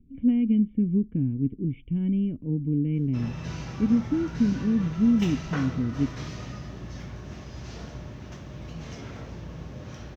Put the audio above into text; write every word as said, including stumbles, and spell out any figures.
Clegg and Savuka with Ushtani Obulele. It refers to an old Zulu title which